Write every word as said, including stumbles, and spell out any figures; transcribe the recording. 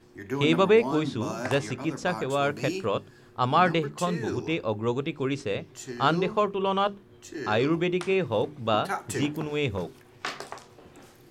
সেইবাবেই কৈছোঁ যে চিকিৎসা সেৱাৰ ক্ষেত্ৰত আমাৰ দেশখন বহুতেই অগ্ৰগতি কৰিছে আন দেশৰ তুলনাত, আয়ুৰ্বেদিকেই হওক বা যিকোনোৱেই হওক।